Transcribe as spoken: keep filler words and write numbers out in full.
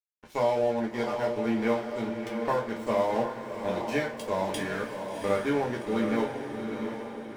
So I want to get a couple Lee Nelson Arkansas on a gent song here, but I do want to get the Lee Nelson